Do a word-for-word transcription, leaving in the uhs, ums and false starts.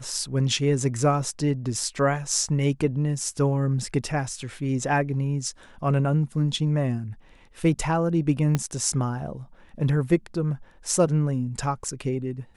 when she is exhausted, distress, nakedness, storms, catastrophes, agonies on an unflinching man, fatality begins to smile, and her victim, suddenly intoxicated,